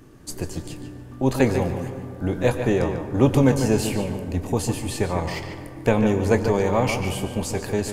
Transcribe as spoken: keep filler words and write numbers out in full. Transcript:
statique. Autre exemple, le R P A, l'automatisation des processus R H, permet aux acteurs R H de se consacrer